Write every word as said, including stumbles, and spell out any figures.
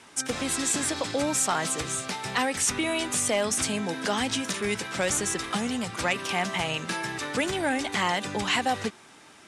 For businesses of all sizes. Our experienced sales team will guide you through the process of owning a great campaign. Bring your own ad or have our